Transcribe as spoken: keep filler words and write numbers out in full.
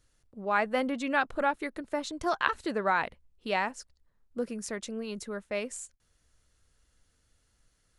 "Why then did you not put off your confession till after the ride?" he asked, looking searchingly into her face.